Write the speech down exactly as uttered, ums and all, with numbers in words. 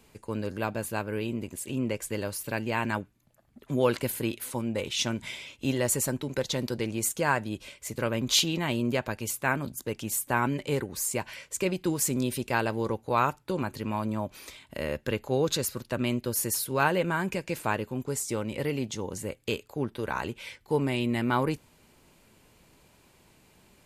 secondo il Global Slavery Index, Index dell'australiana Walk Free Foundation. Il sessantuno per cento degli schiavi si trova in Cina, India, Pakistan, Uzbekistan e Russia. Schiavitù significa lavoro coatto, matrimonio eh, precoce, sfruttamento sessuale, ma anche a che fare con questioni religiose e culturali, come in Mauritania.